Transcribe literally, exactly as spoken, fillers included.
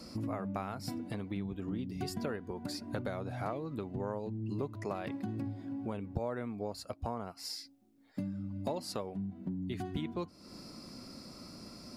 of our past, and we would read history books about how the world looked like when boredom was upon us. Also, if people